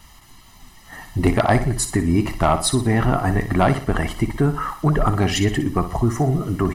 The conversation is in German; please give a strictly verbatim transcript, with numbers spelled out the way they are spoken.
Der geeignetste Weg dazu wäre eine gleichberechtigte und engagierte Überprüfung durch